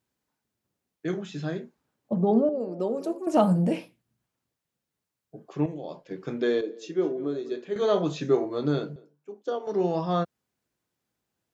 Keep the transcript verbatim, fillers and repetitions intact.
일곱 시 사이? 어, 너무 너무 조금 자는데? 어, 그런 것 같아. 근데 집에 오면 이제 퇴근하고 집에 오면은 쪽잠으로 한